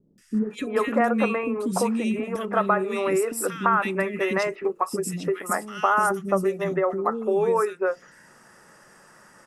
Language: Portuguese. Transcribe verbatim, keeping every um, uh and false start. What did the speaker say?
E eu quero também conseguir um trabalhinho extra, sabe, na internet, alguma coisa que seja mais fácil, talvez vender alguma coisa.